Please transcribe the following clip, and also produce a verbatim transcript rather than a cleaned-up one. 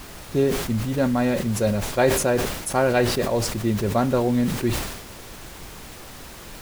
im Biedermeier in seiner Freizeit zahlreiche ausgedehnte Wanderungen durch